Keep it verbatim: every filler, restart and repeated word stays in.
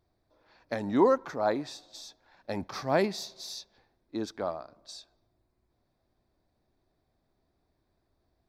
And you're Christ's, and Christ's is God's.